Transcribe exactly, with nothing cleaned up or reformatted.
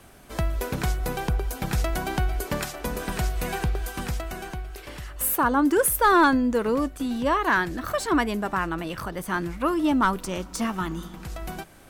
سلام دوستان، درود یاران، خوش آمدین به برنامه خودتان روی موج جوانی.